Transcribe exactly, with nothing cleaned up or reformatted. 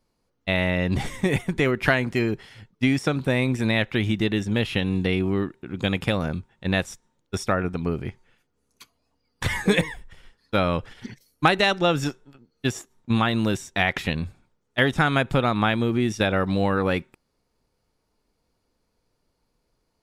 and they were trying to do some things, and after he did his mission, they were going to kill him, and that's the start of the movie. So my dad loves just mindless action. Every time I put on my movies that are more like